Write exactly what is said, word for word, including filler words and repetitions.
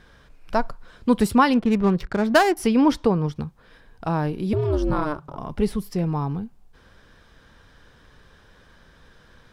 Так? Ну, то есть маленький ребёночек рождается, ему что нужно? А, ему нужно присутствие мамы.